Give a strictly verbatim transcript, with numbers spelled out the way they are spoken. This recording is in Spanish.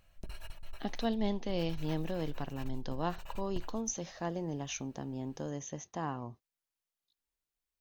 Actualmente es miembro del Parlamento Vasco y concejal en el Ayuntamiento de Sestao.